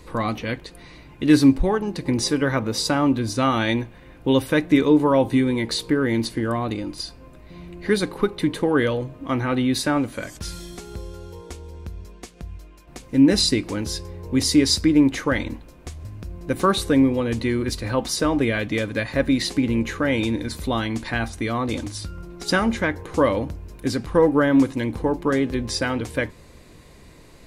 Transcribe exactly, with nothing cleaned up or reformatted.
project, it is important to consider how the sound design will affect the overall viewing experience for your audience. Here's a quick tutorial on how to use sound effects. In this sequence, we see a speeding train. The first thing we want to do is to help sell the idea that a heavy speeding train is flying past the audience. Soundtrack Pro is a program with an incorporated sound effect.